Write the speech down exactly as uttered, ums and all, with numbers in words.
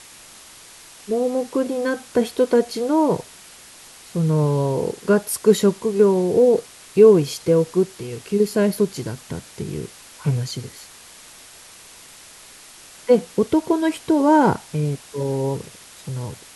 盲目になった人たちのそのがつく職業を用意しておくっていう救済措置だったっていう話です。で、男の人は、えっと、その